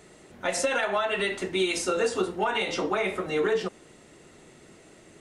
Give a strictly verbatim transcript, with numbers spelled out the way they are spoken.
I said I wanted it to be, so this was one inch away from the original.